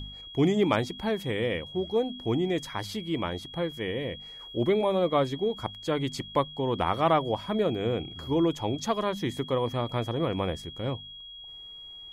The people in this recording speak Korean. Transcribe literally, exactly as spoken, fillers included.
본인이 만 열여덟 세에 혹은 본인의 자식이 만 열여덟 세에 오백만 원을 가지고 갑자기 집 밖으로 나가라고 하면은 그걸로 정착을 할 수 있을 거라고 생각하는 사람이 얼마나 있을까요?